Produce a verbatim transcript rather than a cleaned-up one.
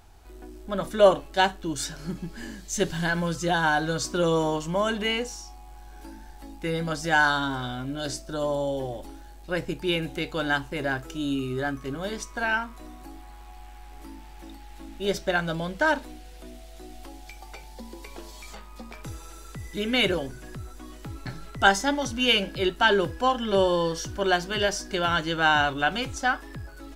Bueno, flor, cactus. Separamos ya nuestros moldes. Tenemos ya nuestro recipiente con la cera aquí delante nuestra. Y esperando a montar. Primero, pasamos bien el palo por los por las velas que van a llevar la mecha.